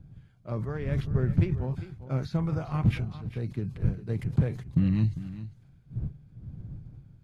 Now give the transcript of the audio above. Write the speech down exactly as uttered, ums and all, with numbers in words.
uh, very expert people uh, some of the options that they could uh, they could pick. Mm-hmm. Mm-hmm.